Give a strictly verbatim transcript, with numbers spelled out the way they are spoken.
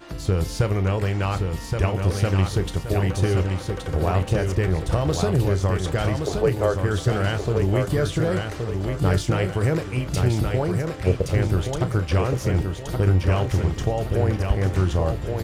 It's uh, seven and oh. They knocked uh, Delta seventy-six to forty-two. The Wildcats' Daniel Thomason, who was our Scotty's Lake Arc Air Center Athlete of the Week yesterday. Nice night for him. eighteen points. The Panthers' Tucker Johnson led in Delta with twelve points. Panthers are